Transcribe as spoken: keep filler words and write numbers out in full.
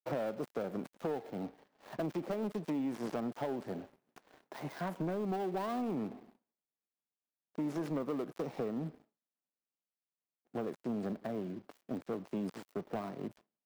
heard the servants talking, and she came to Jesus and told him, "They have no more wine." Jesus' mother looked at him. Well, it seemed an age until Jesus replied,